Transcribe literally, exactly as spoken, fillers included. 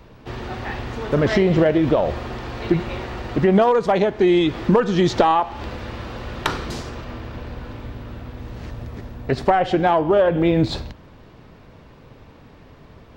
Okay. So the machine's ready to go. If, if you notice, if I hit the emergency stop, it's flashing now red, means